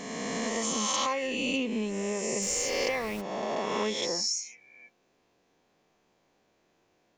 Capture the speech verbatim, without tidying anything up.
entire evening staring at winter.